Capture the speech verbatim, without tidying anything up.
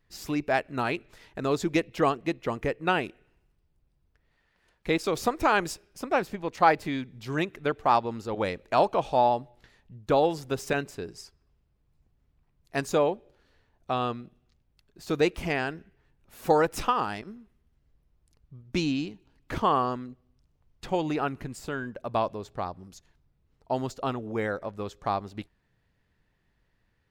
sleep at night, and those who get drunk get drunk at night. Okay, so sometimes sometimes people try to drink their problems away. Alcohol dulls the senses. And so, um, so they can, for a time, become totally unconcerned about those problems, almost unaware of those problems.